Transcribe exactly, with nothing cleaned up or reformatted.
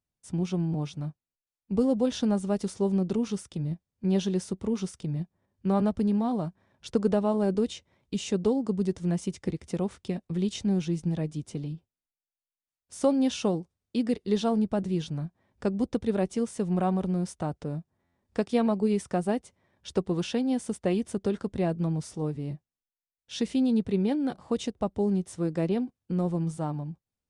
С мужем можно. Было больше назвать условно дружескими, нежели супружескими, но она понимала, что годовалая дочь еще долго будет вносить корректировки в личную жизнь родителей. Сон не шел, Игорь лежал неподвижно, как будто превратился в мраморную статую. Как я могу ей сказать, что повышение состоится только при одном условии? Шефиня непременно хочет пополнить свой гарем новым замом.